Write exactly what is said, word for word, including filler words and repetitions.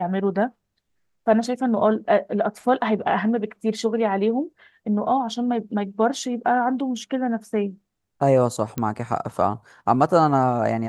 يعملوا ده. فانا شايفه انه اه ال- الاطفال هيبقى اهم بكتير شغلي عليهم، انه اه عشان ما ما يكبرش يبقى عنده مشكله نفسيه. ايوه صح، معاكي حق فعلا. عامة انا يعني